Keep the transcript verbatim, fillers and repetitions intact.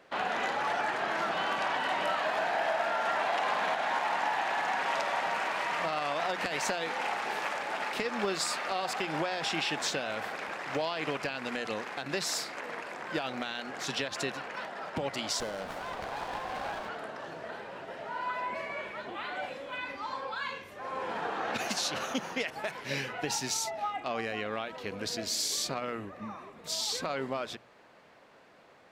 Oh, okay, so Kim was asking where she should serve, wide or down the middle, and this young man suggested body serve. Yeah, this is, oh yeah, you're right, Kim, this is so, so much.